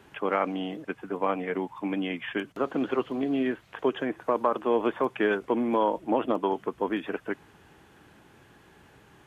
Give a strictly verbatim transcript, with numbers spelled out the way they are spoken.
wieczorami zdecydowanie ruch mniejszy. Zatem zrozumienie jest społeczeństwa bardzo wysokie, pomimo, można było powiedzieć, restrykcji.